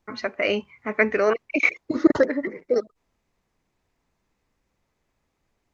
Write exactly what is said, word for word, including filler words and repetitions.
مش عارفة ايه، عارفة انت الأغنية.